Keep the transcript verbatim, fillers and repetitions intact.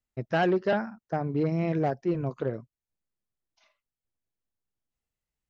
Metallica también es latino, creo.